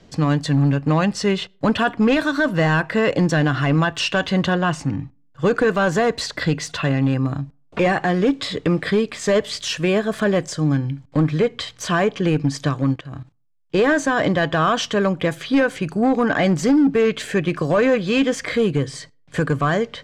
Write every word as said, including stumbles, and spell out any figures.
neunzehnhundertneunzig und hat mehrere Werke in seiner Heimatstadt hinterlassen. Rückel war selbst Kriegsteilnehmer. Er erlitt im Krieg selbst schwere Verletzungen und litt zeitlebens darunter. Er sah in der Darstellung der vier Figuren ein Sinnbild für die Gräuel jedes Krieges, für Gewalt,